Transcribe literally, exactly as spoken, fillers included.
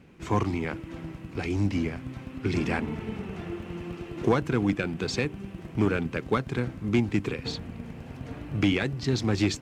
California, la Índia, l'Iran. quatre vuitanta-set noranta-quatre vint-i-tres. Viatges Magistes.